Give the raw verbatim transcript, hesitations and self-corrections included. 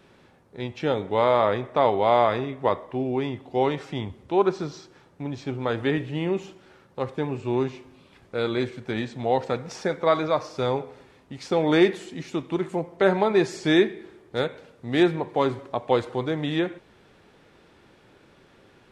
em Tianguá, em Tauá, em Iguatu, em Icó, enfim, todos esses municípios mais verdinhos, nós temos hoje é, leitos de U T I. Isso mostra a descentralização e que são leitos e estruturas que vão permanecer, né, mesmo após, após pandemia.